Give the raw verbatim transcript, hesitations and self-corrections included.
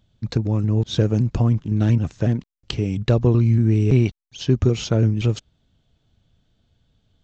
to one oh seven point nine F M, K W A, Super Sounds of